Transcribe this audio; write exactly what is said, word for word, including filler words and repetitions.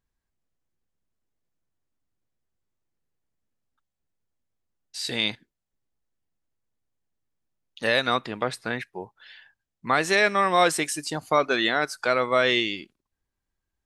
Sim. É, não, tem bastante, pô. Mas é normal, eu sei que você tinha falado ali antes, o cara vai.